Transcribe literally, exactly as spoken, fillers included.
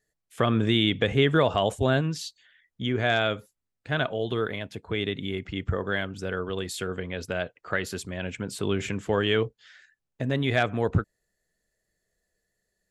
From the behavioral health lens, you have kind of older, antiquated E A P programs that are really serving as that crisis management solution for you. And then you have more